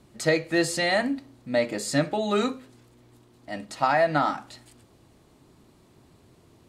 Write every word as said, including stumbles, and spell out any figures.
Take this end, make a simple loop, and tie a knot.